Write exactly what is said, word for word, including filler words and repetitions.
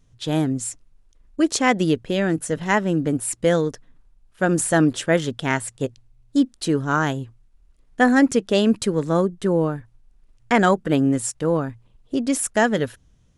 gems, which had the appearance of having been spilled from some treasure casket heaped too high. The hunter came to a low door, and opening this door, he discovered a